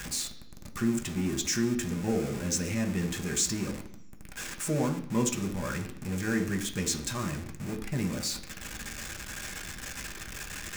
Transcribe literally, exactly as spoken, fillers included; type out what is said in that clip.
proved to be as true to the bowl as they had been to their steel. For most of the party, in a very brief space of time, were penniless.